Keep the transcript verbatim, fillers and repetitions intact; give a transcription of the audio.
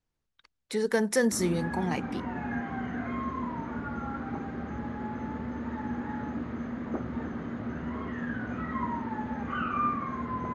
就是跟正职员工来比。